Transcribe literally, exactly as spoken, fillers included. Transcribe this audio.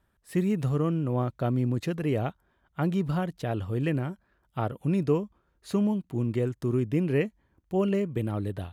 ᱥᱨᱤᱫᱷᱚᱨᱚᱱ ᱱᱚᱣᱟ ᱠᱟᱹᱢᱤ ᱢᱩᱪᱟᱹᱫ ᱨᱮᱭᱟᱜ ᱟᱸᱜᱤᱵᱷᱟᱨ ᱪᱟᱞ ᱦᱳᱭ ᱞᱮᱱᱟ ᱟᱨ ᱩᱱᱤ ᱫᱚ ᱥᱩᱢᱩᱝ ᱯᱩᱱᱜᱮᱞ ᱛᱩᱨᱩᱭ ᱫᱤᱱ ᱨᱮ ᱯᱳᱞ ᱮ ᱵᱮᱱᱟᱣ ᱞᱮᱫᱟ ᱾